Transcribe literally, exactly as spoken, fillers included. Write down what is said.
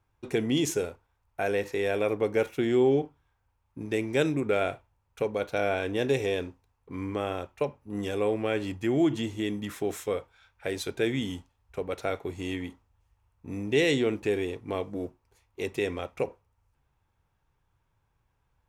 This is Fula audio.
alkamisa alete yalarba gartoyo nde ganduɗa toɓata nyande hen ma top nyalawmaji dewoji hen ɗi fof hayso tawi toɓata ko heewi nde yontere ma ɓuuɓ ete ma top